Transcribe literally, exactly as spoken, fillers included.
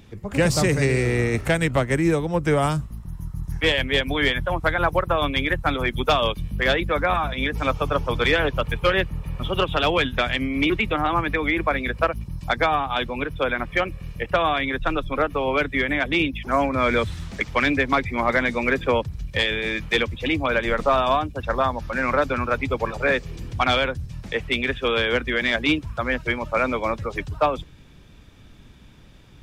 ¿Qué haces, eh, Canepa, querido? ¿Cómo te va? Bien, bien, muy bien. Estamos acá en la puerta donde ingresan los diputados. Pegadito acá ingresan las otras autoridades, asesores. Nosotros a la vuelta. En minutitos nada más me tengo que ir para ingresar acá al Congreso de la Nación. Estaba ingresando hace un rato Berti Venegas Lynch, ¿no? Uno de los exponentes máximos acá en el Congreso eh, del oficialismo de la Libertad Avanza. Charlábamos con él un rato, en un ratito por las redes van a ver este ingreso de Berti Venegas Lynch. También estuvimos hablando con otros diputados.